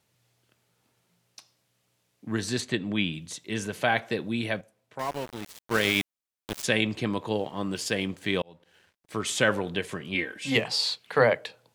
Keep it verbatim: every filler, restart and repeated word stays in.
resistant weeds is the fact that we have probably sprayed the same chemical on the same field for several different years. Yes, correct.